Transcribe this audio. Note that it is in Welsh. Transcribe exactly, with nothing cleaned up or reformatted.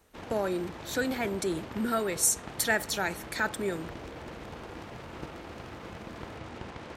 Boen, llwyn hendi, mhowys, trefdraeth, cadmiwm.